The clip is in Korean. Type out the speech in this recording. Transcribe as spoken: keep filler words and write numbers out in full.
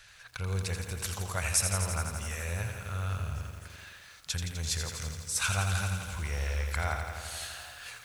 그리고 이제 그때 들국화 해산하고 난 뒤에 어, 전인근 씨가 부른 사랑한 후에가